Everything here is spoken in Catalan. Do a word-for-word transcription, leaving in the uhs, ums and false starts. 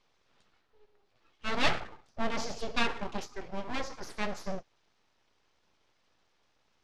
Ara, la necessitat d'aquestes regles es fan sentir.